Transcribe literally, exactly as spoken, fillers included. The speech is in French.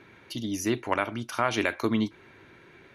utilisé pour l'arbitrage et la communication.